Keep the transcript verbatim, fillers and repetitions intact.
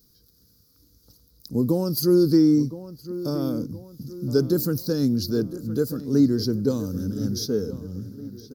We're going through the going through uh, the, the different things that different leaders have done and, and said.